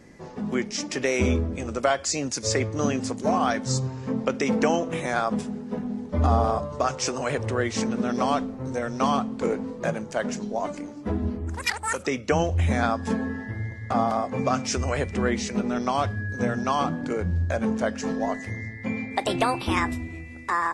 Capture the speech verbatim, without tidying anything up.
which today, you know, the vaccines have saved millions of lives, but they don't have uh, much in the way of duration, and they're not they're not good at infection blocking. But they don't have uh, much in the way of duration, and they're not they're not good at infection blocking. But they don't have. Uh